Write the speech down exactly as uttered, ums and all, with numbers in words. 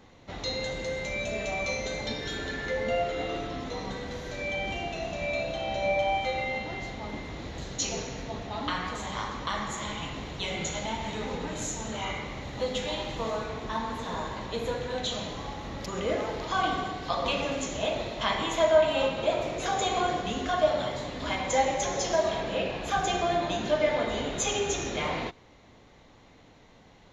The train for 안산 is approaching. 무릎, 허리, 어깨 통증엔 바위 사거리에 있는 서재본 링커병원 관절 척추건강을 서재본 링커병원이 책임집니다.